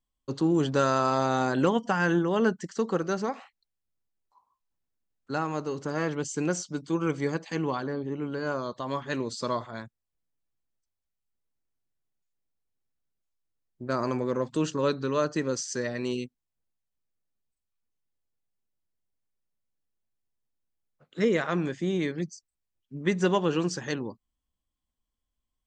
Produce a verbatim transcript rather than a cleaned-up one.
مشفتوش ده، اللي هو بتاع الولد تيك توكر ده صح؟ لا ما دقتهاش، بس الناس بتقول ريفيوهات حلوة عليها، بيقولوا اللي هي طعمها حلو الصراحة يعني. لا انا ما جربتوش لغاية دلوقتي بس يعني. ليه يا عم؟ في بيتزا، بيتزا بابا جونز حلوة.